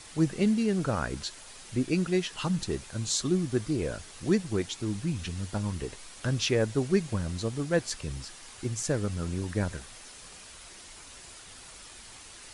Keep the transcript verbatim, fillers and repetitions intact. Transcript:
With Indian guides, the English hunted and slew the deer with which the region abounded, and shared the wigwams of the redskins in ceremonial gatherings.